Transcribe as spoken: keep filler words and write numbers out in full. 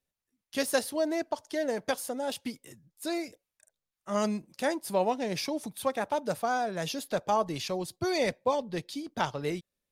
que ça soit n'importe quel un personnage, puis, tu sais, quand tu vas voir un show, il faut que tu sois capable de faire la juste part des choses. Peu importe de qui il parlait.